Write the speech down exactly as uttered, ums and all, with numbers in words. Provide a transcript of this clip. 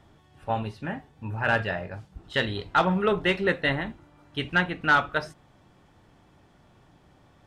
Form इसमें भरा जाएगा। चलिए अब हम लोग देख लेते हैं कितना कितना आपका